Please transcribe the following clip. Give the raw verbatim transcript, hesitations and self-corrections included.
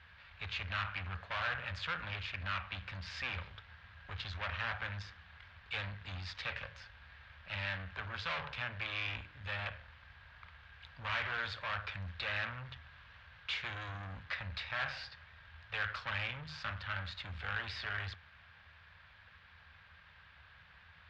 It should not be required, and certainly it should not be concealed, which is what happens in these tickets. And the result can be that riders are condemned to contest their claims, sometimes to very serious